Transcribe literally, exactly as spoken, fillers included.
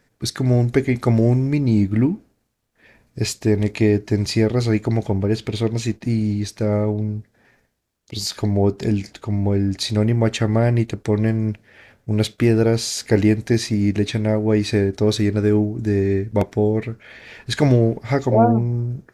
pues como un pequeño, como un mini iglú, este, en el que te encierras ahí como con varias personas y, y está un, pues como el, como el sinónimo a chamán y te ponen unas piedras calientes y le echan agua y se, todo se llena de, hu- de vapor. Es como, ajá, como Wow. un,